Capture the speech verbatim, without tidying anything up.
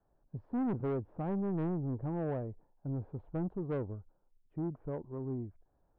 As soon as they had signed their names and come away, and the suspense was over, Jude felt relieved.